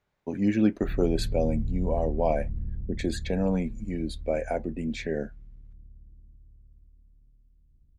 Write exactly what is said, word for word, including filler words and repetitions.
People usually prefer the spelling U R Y, which is generally used by Aberdeenshire.